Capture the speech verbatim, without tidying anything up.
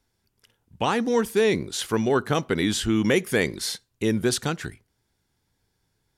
Buy more things from more companies who make things in this country.